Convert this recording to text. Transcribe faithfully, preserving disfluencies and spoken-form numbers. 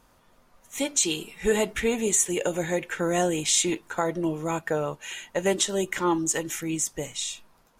Ficci, who had previously overheard Corelli shoot Cardinal Rocco, eventually comes and frees Bish.